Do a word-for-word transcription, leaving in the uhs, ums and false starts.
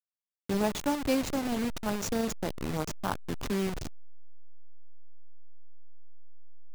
The restaurant gave so many choices that it was hard to choose.